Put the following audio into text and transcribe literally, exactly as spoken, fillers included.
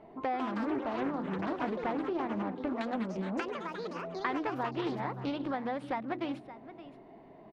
Amount தரணும் அப்படின்னா அது கல்வியால மட்டும்தாங்க முடியும். அந்த வகையில இன்னைக்கு வந்த சர்வதேச